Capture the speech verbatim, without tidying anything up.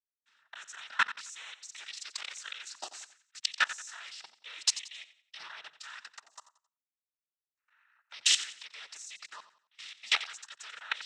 Als ein antiselbst gerichteter Israelismus steht das Zeichen L T E in meinem Tagebuch. Ein schön gewähltes Signum, wie das Dritte Reich